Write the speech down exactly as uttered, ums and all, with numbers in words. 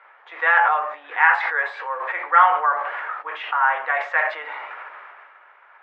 to that of the Ascaris or pig roundworm, which I dissected